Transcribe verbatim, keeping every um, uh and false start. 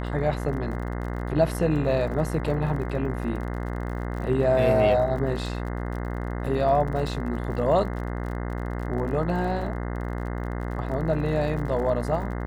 حاجة أحسن منها في نفس ال في نفس الكلام اللي احنا بنتكلم فيه. هي ايه هي؟ ماشي، هي اه ماشي من الخضروات ولونها، احنا قلنا اللي هي ايه، مدورة صح؟